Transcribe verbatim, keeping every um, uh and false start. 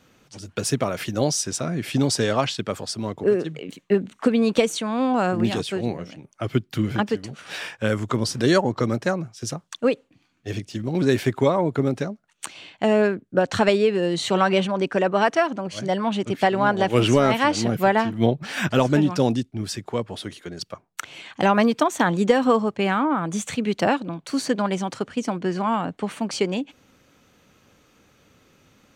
Vous êtes passé par la finance, c'est ça? Et finance et R H, c'est pas forcément incompatible. Euh, euh, communication, euh, communication, oui, un peu, euh, un peu de tout. Un peu de tout. Euh, vous commencez d'ailleurs en com interne, c'est ça? Oui. Effectivement. Vous avez fait quoi en com interne? Euh, bah, travailler euh, sur l'engagement des collaborateurs. Donc ouais. finalement, j'étais pas loin de la fonction R H. Voilà. Alors Manutan, dites-nous, c'est quoi pour ceux qui connaissent pas? Alors Manutan, c'est un leader européen, un distributeur, donc tout ce dont les entreprises ont besoin pour fonctionner.